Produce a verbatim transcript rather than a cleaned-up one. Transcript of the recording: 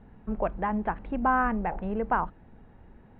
กดดันจากที่บ้านแบบนี้หรือเปล่า